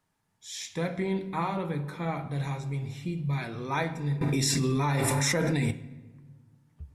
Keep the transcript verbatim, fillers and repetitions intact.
Stepping out of a car that has been hit by lightning is life-threatening.